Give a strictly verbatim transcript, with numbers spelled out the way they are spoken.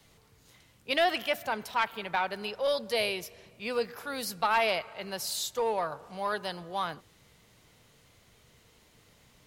You know the gift I'm talking about? In the old days, you would cruise by it in the store more than once.